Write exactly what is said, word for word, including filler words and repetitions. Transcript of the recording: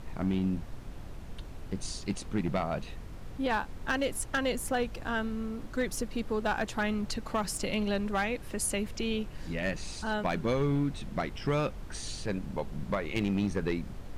I mean, it's it's pretty bad. Yeah, and it's and it's like um, groups of people that are trying to cross to England, right, for safety. Yes, um, by boat, by trucks, and by any means that they